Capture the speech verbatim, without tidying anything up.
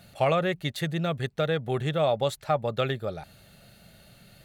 ଫଳରେ କିଛିଦିନ ଭିତରେ ବୁଢ଼ୀର ଅବସ୍ଥା ବଦଳିଗଲା ।